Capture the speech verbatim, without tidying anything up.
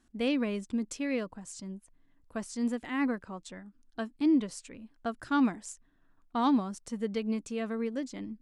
They raised material questions, questions of agriculture, of industry, of commerce, almost to the dignity of a religion.